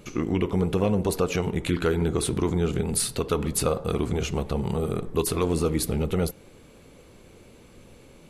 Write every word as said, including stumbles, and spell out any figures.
udokumentowaną postacią i kilka innych osób również, więc ta tablica również ma tam docelowo zawisnąć. Natomiast